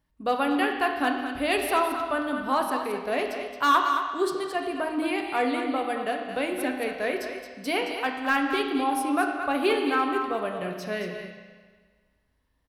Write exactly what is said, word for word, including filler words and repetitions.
बवण्डर तखन फेरसँ उत्पन्न भऽ सकैत अछि आ उष्णकटिबन्धीय अर्लीन बवण्डर बनि सकैत अछि जे अटलान्टिक मौसिमक पहिल नामित बवण्डर छै।